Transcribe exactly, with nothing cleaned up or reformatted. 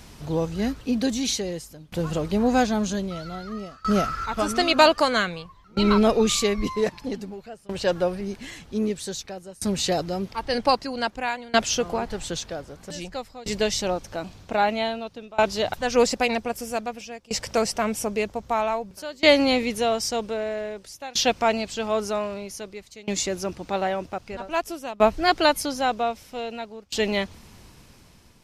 w głowie i do dzisiaj jestem tym wrogiem. Uważam, że nie, no nie, nie. A co z tymi balkonami? No u siebie, jak nie dmucha sąsiadowi i nie przeszkadza sąsiadom. A ten popiół na praniu na przykład? No, to przeszkadza. To wszystko wchodzi do środka. Pranie, no tym bardziej. Zdarzyło się pani na placu zabaw, że jakiś ktoś tam sobie popalał? Codziennie widzę osoby, starsze panie przychodzą i sobie w cieniu siedzą, popalają papierosy. Na placu zabaw? Na placu zabaw na Górczynie.